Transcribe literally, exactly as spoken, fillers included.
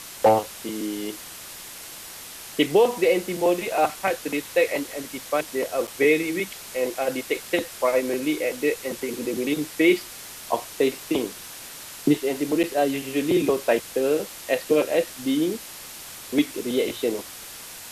The, the both the antibodies are hard to detect and identify. They are very weak and are detected primarily at the antiglobulin phase of testing. These antibodies are usually low titer as well as being weak reaction.